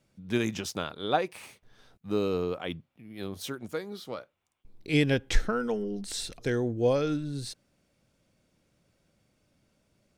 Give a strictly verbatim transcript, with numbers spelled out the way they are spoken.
Do they just not like the, I, you know, certain things? What? In Eternals, there was